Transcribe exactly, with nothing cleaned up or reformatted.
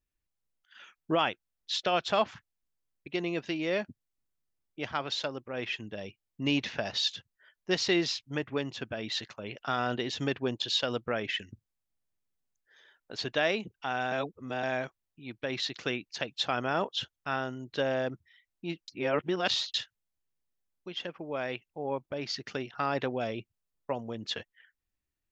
Right, start off, beginning of the year, you have a celebration day, Needfest. This is midwinter basically, and it's a midwinter celebration. It's a day uh, where you basically take time out and um, you, you be blessed whichever way, or basically hide away from winter.